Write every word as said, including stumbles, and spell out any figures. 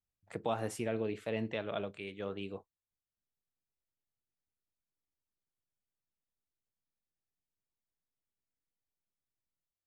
que puedas decir algo diferente a lo, a lo que yo digo.